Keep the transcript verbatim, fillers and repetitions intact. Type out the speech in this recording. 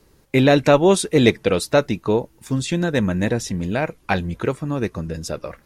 El altavoz electrostático funciona de manera similar al micrófono de condensador.